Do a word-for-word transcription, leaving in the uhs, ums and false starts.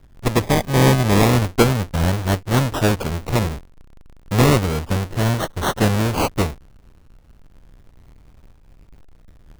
The fat man in the line of Birmingham had one coat in common. Neither of them passed the stimulus still.